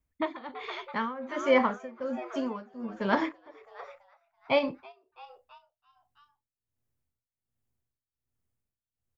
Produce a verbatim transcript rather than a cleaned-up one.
然后这些好像都进我肚子了。哎，